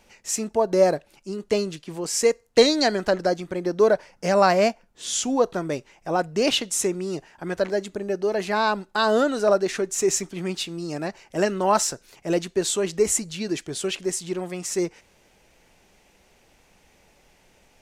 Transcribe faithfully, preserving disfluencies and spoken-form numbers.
se empodera e entende que você tem a mentalidade empreendedora, ela é sua também. Ela deixa de ser minha. A mentalidade empreendedora já há anos ela deixou de ser simplesmente minha, né? Ela é nossa. Ela é de pessoas decididas, pessoas que decidiram vencer.